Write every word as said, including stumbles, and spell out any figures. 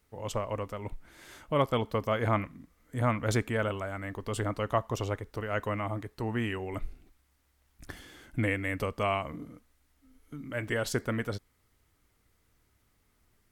osa odotellut, odotellut tuota ihan, ihan vesikielellä, ja niin kuin tosiaan toi kakkososakin tuli aikoinaan hankittua Wii Ulle. Niin, niin tota, en tiedä sitten mitä se